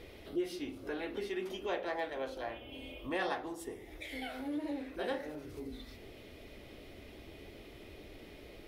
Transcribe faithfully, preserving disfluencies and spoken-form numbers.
বেশি তাহলে বেশি কি কয় টাঙ্গাইলের ভাষায় মেলা গুনছে তাই না